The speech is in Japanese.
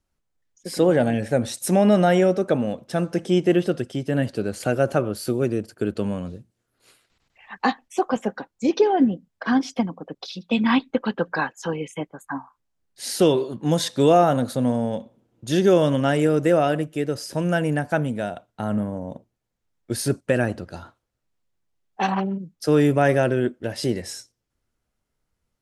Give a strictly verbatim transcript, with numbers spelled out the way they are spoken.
それともそうじゃないですか。多分質問の内容とかも、ちゃんと聞いてる人と聞いてない人で差が多分すごい出てくると思うので。あ、そっかそっか。授業に関してのこと聞いてないってことか。そういう生徒さんは。そう、もしくは、なんかその、授業の内容ではあるけど、そんなに中身が、あの、薄っぺらいとか、ああ、そういう場合があるらしいです。